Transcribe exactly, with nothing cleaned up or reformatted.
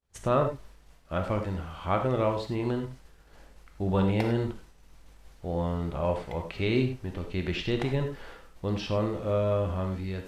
Da einfach den Haken rausnehmen, übernehmen und auf OK, mit OK bestätigen und schon äh, haben wir